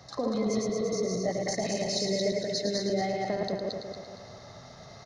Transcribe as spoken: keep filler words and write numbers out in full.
comienzas a presentar exageraciones de personalidad y tanto